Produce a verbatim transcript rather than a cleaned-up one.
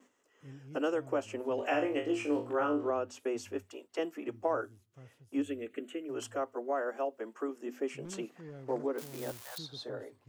Another question, will adding additional ground rod space fifteen, ten feet apart using a continuous copper wire help improve the efficiency, or would it be unnecessary?